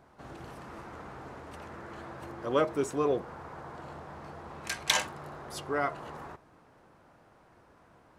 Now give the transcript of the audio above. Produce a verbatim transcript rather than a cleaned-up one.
I left this little scrap